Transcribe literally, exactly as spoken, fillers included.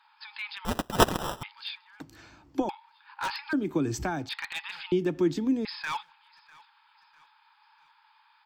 Bom, a síndrome colestática é definida por diminuição